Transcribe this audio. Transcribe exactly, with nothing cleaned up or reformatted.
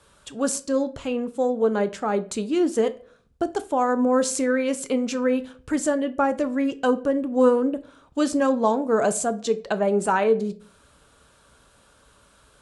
It was still painful when I tried to use it, but the far more serious injury presented by the reopened wound was no longer a subject of anxiety.